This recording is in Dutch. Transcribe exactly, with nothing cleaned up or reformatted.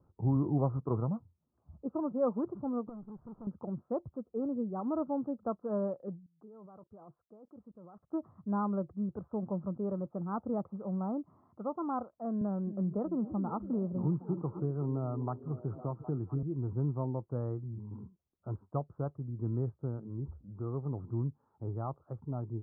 Hoe, hoe was het programma? Ik vond het heel goed. Ik vond het ook een verfrissend concept. Het enige jammere vond ik dat uh, het deel waarop je als kijker zit te wachten, namelijk die persoon confronteren met zijn haatreacties online, dat dat dan maar een, een, een derde is van de aflevering. Goed doet toch weer een uh, macro televisie in de zin van dat hij een stap zet die de meesten niet durven of doen. Hij gaat echt naar die